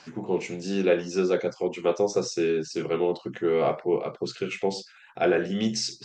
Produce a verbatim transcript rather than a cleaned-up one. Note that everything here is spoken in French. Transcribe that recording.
Du coup, quand tu me dis la liseuse à quatre heures du matin, ça, c'est, c'est vraiment un truc euh, à, pro- à proscrire, je pense. À la limite,